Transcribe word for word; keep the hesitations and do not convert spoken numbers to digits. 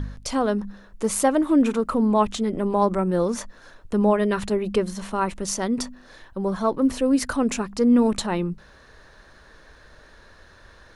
Tell him the seven hundred will come marching into Marlborough Mills the morning after he gives the five percent, and will help him through his contract in no time.